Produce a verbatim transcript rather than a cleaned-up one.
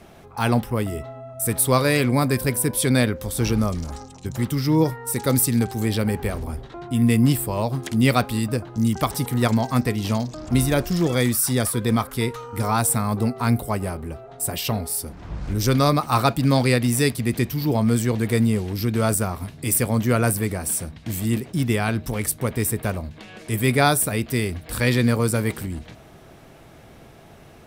À l'employé. Cette soirée est loin d'être exceptionnelle pour ce jeune homme. Depuis toujours, c'est comme s'il ne pouvait jamais perdre. Il n'est ni fort, ni rapide, ni particulièrement intelligent, mais il a toujours réussi à se démarquer grâce à un don incroyable, sa chance. Le jeune homme a rapidement réalisé qu'il était toujours en mesure de gagner au jeu de hasard et s'est rendu à Las Vegas, ville idéale pour exploiter ses talents. Et Vegas a été très généreuse avec lui.